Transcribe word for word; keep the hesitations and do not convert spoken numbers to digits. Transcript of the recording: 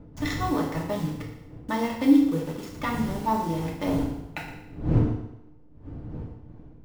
Technoleg arbennig, mae arbenigwyr wedi sganio waliau ar ben.